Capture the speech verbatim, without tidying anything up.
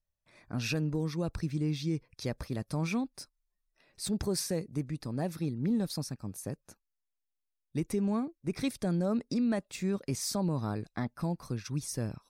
Un jeune bourgeois privilégié qui a pris la tangente. Son procès débute en avril mille neuf cent cinquante-sept. Les témoins décrivent un homme immature et sans morale, un cancre jouisseur.